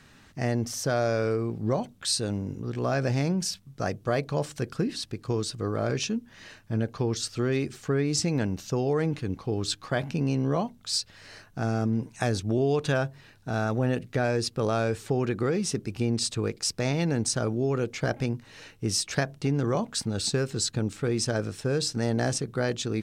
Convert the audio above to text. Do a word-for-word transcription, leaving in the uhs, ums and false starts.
And so rocks and little overhangs, they break off the cliffs because of erosion. And, of course, three, freezing and thawing can cause cracking in rocks. Um, as water, uh, when it goes below four degrees, it begins to expand, and so water trapping is trapped in the rocks and the surface can freeze over first, and then as it gradually